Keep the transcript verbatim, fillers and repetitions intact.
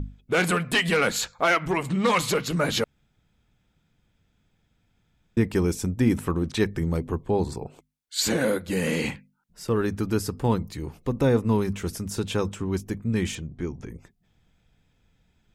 That's ridiculous! I approve no such measure! Ridiculous indeed for rejecting my proposal. Sergei. Sorry to disappoint you, but I have no interest in such altruistic nation building.